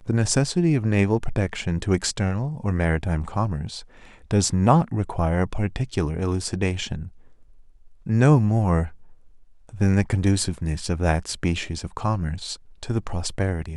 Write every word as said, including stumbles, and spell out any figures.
The necessity of naval protection to external or maritime commerce does not require particular elucidation, no more than the conduciveness of that species of commerce to the prosperity